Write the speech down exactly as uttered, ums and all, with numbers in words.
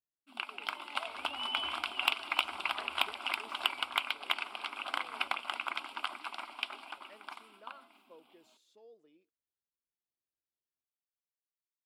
And to not focus solely